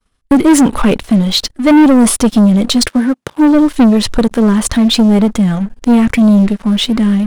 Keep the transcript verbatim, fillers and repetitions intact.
It isn't quite finished. The needle is sticking in it just where her poor little fingers put it the last time she laid it down, the afternoon before she died.